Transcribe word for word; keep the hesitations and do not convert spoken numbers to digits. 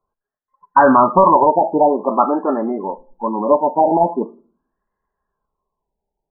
Almanzor logró capturar el campamento enemigo, con numerosas armas y